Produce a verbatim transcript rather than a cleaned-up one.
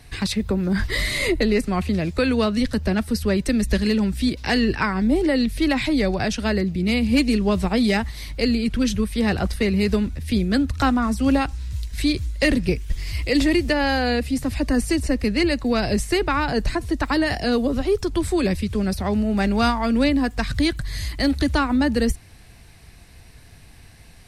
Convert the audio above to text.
حاشيكم اللي يسمعوا فينا الكل وضيق التنفس ويتم استغلالهم في الأعمال الفلاحية وأشغال البناء. هذه الوضعية اللي يتوجدوا فيها الأطفال هذم في منطقة معزولة في إرقاب. الجريدة في صفحتها السادسة كذلك والسابعة تحثت على وضعية الطفولة في تونس عموما وعنوانها التحقيق انقطاع مدرسة